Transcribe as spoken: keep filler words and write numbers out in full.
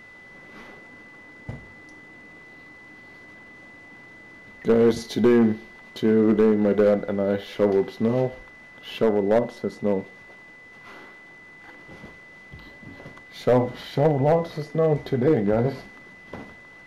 Guys, today, today my dad and I shoveled snow, shoveled lots of snow. Shovel, shovel lots of snow today, guys.